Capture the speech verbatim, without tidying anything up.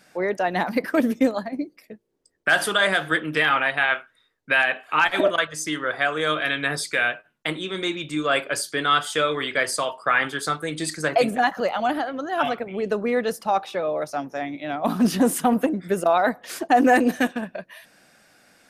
weird dynamic would be like. That's what I have written down. I have that I would like to see Rogelio and Agnieszka, and even maybe do like a spin-off show where you guys solve crimes or something, just because I think exactly. I want to have, have like a, the weirdest talk show or something, you know, just something bizarre, and then